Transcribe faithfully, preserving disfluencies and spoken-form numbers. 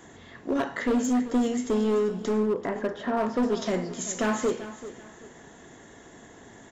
What crazy things did you do as a child so we can discuss it?